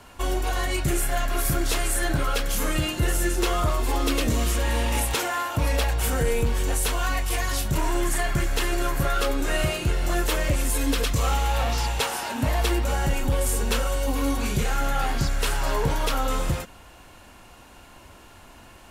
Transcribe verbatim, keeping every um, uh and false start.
Nobody can stop us from chasing our dream. This is Marvel music. It's cloud with that cream. That's why cash rules everything around me. We're raising the bar, and everybody wants to know who we are. Oh, oh.